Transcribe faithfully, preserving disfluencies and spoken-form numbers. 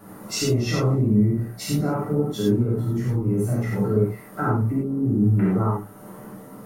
现效力于新加坡职业足球联赛球队淡滨尼流浪。